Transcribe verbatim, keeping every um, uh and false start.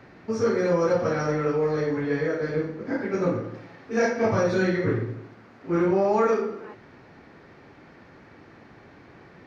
ഇങ്ങനെ ഓരോ പരാതികൾ ഓൺലൈൻ വഴിയായി എല്ലാവരും ഒക്കെ കിട്ടുന്നുണ്ട്. ഇതൊക്കെ പരിശോധിക്കപ്പെടും. ഒരുപാട്